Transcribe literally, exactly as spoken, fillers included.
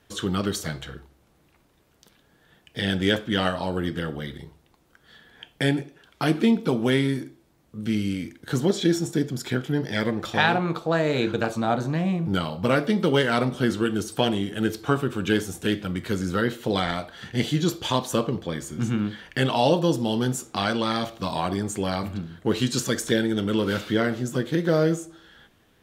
to another center, and the F B I are already there waiting. And I think the way the, because what's Jason Statham's character name? Adam Clay? Adam Clay, but that's not his name. No, but I think the way Adam Clay's written is funny, and it's perfect for Jason Statham because he's very flat, and he just pops up in places. Mm-hmm. And all of those moments, I laughed, the audience laughed, mm-hmm. where he's just like standing in the middle of the F B I, and he's like, hey guys,